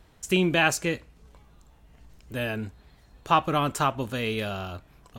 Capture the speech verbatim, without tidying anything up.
steam basket, then pop it on top of a uh,